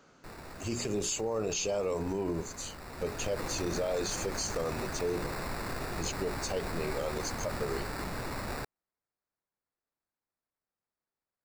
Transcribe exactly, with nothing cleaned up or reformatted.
He could have sworn a shadow moved, but kept his eyes fixed on the table, his grip tightening on his cutlery.